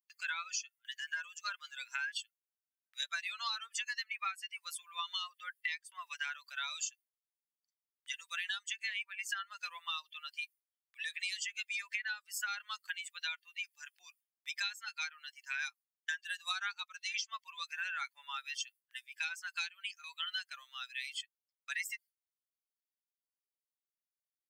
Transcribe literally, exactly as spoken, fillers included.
કરાવશે અને ધંધા રોજગાર બંધ રખાશે. વેપારીઓનો આરોપ છે કે તેમની પાસેથી વસૂલવામાં આવતો ટેક્સમાં વધારો કરાવશે, જેનું પરિણામ છે કે અહીં બલિસ્તાનમાં કરવામાં આવતો નથી. ઉલ્લેખનીય છે કે પીઓકેના વિસ્તારમાં ખનિજ પદાર્થોથી ભરપૂર વિકાસના કાર્યો નથી થયા. તંત્ર દ્વારા આ પ્રદેશમાં પૂર્વગ્રહ રાખવામાં આવે છે અને વિકાસના કાર્યોની અવગણના કરવામાં આવી રહી છે. પરિસ્થિતિ